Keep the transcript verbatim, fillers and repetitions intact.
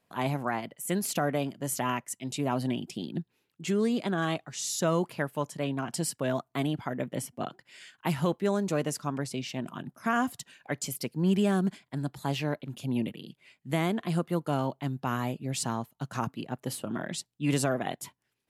I have read since starting the Stacks in two thousand eighteen. Julie and I are so careful today not to spoil any part of this book. I hope you'll enjoy this conversation on craft, artistic medium, and the pleasure and community. Then I hope you'll go and buy yourself a copy of The Swimmers. You deserve it.